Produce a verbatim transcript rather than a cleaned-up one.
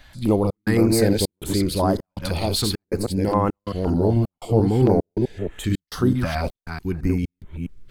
you know, one of the things and it seems like to have something that's non-hormonal hormonal to treat that would be